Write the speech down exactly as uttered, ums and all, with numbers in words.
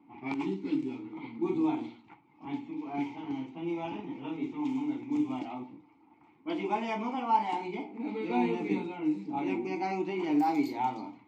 બુધવાર શનિવારે ને રવિ સોમ મંગળ બુધવાર આવશે પછી ભલે મંગળવારે આવી જાય એક બે ગાયું થઈ જાય લાવી જાય હાલવા